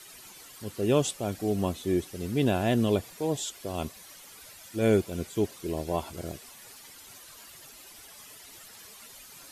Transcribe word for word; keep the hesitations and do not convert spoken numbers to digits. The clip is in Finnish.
Mutta jostain kumman syystä, niin minä en ole koskaan löytänyt Sukkilan vahveroita.